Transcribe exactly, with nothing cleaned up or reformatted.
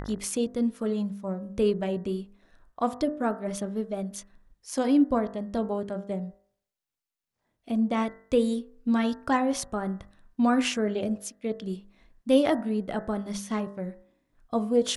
keep Satan fully informed day by day of the progress of events so important to both of them, and that they might correspond more surely and secretly, they agreed upon a cipher, of which